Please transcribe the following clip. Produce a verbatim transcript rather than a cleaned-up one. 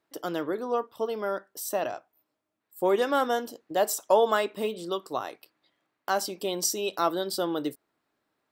on a regular Polymer setup. For the moment, that's all my page look like. As you can see, I've done some modifications.